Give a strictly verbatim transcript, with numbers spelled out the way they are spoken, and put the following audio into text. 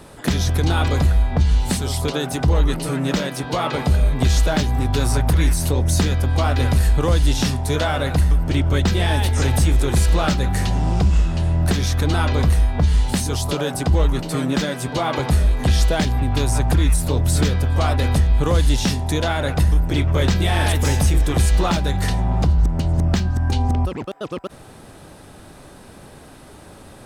Крышка на бок, все, что ради бога, то не ради бабок. Гештальт не до закрыть, столб света падок. Родич, ты рарок, приподнять, пройти вдоль складок. Крышка на бок, все, что ради бога, то не ради бабок. Гештальт не до закрыть, столб света падок. Родич, ты рарок, приподнять, пройти вдоль складок.